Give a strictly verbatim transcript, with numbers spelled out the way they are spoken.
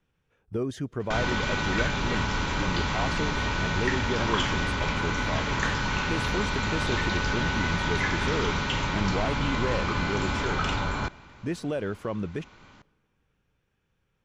those who provided a direct link between the apostles and later generations of church fathers. His first epistle to the Corinthians was preserved and widely read in the early church. This letter from the bishop